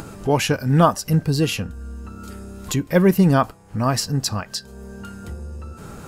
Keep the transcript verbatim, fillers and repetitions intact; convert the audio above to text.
washer and nuts in position. Do everything up nice and tight.